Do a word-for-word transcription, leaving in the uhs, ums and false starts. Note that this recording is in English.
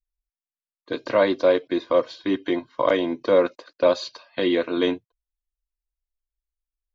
The dry type is for sweeping fine dirt, dust, hair, lint.